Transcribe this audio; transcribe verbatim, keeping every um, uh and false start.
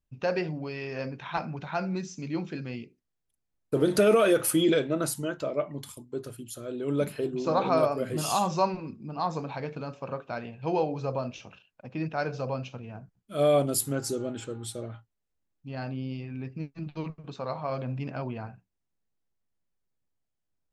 منتبه ومتحمس مليون في المية. طب انت ايه رأيك فيه؟ لان انا سمعت اراء متخبطة فيه بصراحة، اللي يقول لك حلو واللي يقول بصراحة لك من وحش. أعظم من أعظم الحاجات اللي أنا اتفرجت عليها، هو وذا بانشر. أكيد أنت عارف ذا بانشر يعني. اه انا سمعت ذا بانشر بصراحة. يعني الاتنين دول بصراحة جامدين قوي يعني.